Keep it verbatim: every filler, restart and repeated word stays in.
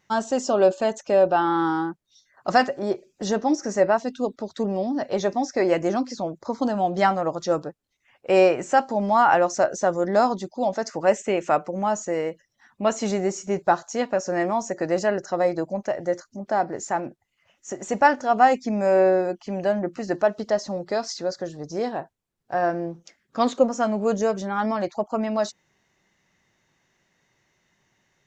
assez sur le fait que, ben, en fait, il- je pense que c'est pas fait tout, pour tout le monde et je pense qu'il y a des gens qui sont profondément bien dans leur job. Et ça, pour moi, alors ça, ça vaut de l'or, du coup, en fait, faut rester. Enfin, pour moi, c'est, moi, si j'ai décidé de partir, personnellement, c'est que déjà, le travail de compta- d'être comptable, ça me, c'est c'est pas le travail qui me, qui me donne le plus de palpitations au cœur, si tu vois ce que je veux dire. Euh, Quand je commence un nouveau job, généralement, les trois premiers mois,